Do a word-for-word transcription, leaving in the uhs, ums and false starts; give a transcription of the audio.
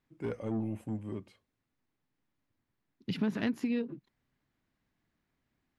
der angerufen wird. Ich meine, das Einzige,